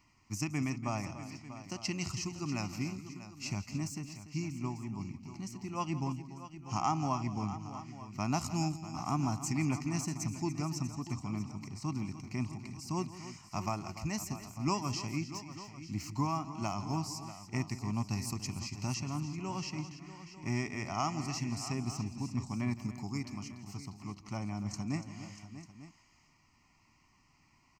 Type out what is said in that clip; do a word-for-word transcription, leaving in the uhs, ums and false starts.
וזה באמת בעיה. מצד שני חשוב גם להבין שהכנסת היא לא ריבונית. הכנסת היא לא הריבון, העם הוא הריבון. ואנחנו, העם, מאצילים לכנסת סמכות, גם סמכות לכונן חוקי יסוד ולתקן חוקי יסוד, אבל הכנסת לא רשאית לפגוע, להרוס את עקרונות היסוד של השיטה שלנו, היא לא רשאית. העם הוא זה שנושא בסמכות מכוננת מקורית, מה שפרופסור קלוד קליין היה מכנה,